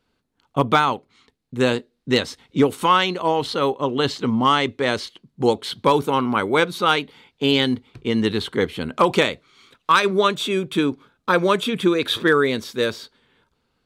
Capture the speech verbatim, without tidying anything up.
about the this. You'll find also a list of my best books, both on my website and in the description. Okay, I want you to I want you to experience this.